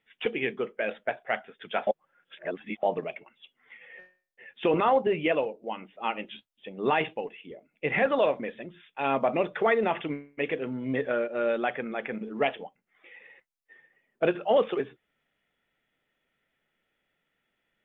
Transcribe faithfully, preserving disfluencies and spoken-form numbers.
It's typically a good best, best practice to just delete all the red ones. So now the yellow ones are interesting. Lifeboat here. It has a lot of missings, uh, but not quite enough to make it a, uh, uh, like a like a red one. But it also is